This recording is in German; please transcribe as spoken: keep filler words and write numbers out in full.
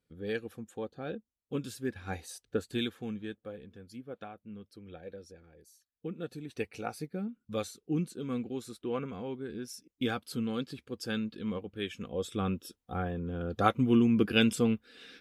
wäre vom Vorteil. Und es wird heiß. Das Telefon wird bei intensiver Datennutzung leider sehr heiß. Und natürlich der Klassiker, was uns immer ein großes Dorn im Auge ist. Ihr habt zu neunzig Prozent im europäischen Ausland eine Datenvolumenbegrenzung.